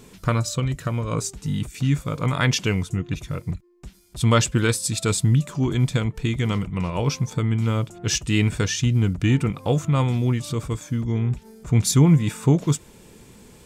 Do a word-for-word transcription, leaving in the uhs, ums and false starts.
Panasonic-Kameras die Vielfalt an Einstellungsmöglichkeiten. Zum Beispiel lässt sich das Mikro intern pegeln, damit man Rauschen vermindert. Es stehen verschiedene Bild- und Aufnahmemodi zur Verfügung. Funktionen wie Fokus